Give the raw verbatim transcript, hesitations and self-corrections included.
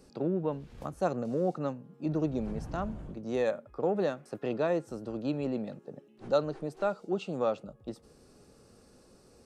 трубам, мансардным окнам и другим местам, где кровля сопрягается с другими элементами. В данных местах очень важно использовать